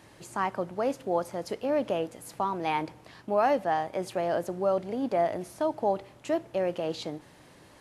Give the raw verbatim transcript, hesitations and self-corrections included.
recycled wastewater to irrigate its farmland. Moreover, Israel is a world leader in so-called drip irrigation.